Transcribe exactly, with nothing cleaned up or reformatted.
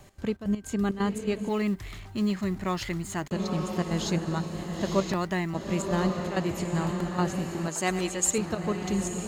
pripadnicima nacije Kulin i njihovim prošlim i sadašnjim starešinama. Također odajemo priznanje tradicionalnim vlasnicima zemlje i za svih topoličinskih